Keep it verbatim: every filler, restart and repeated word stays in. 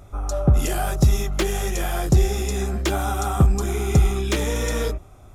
Я теперь один там.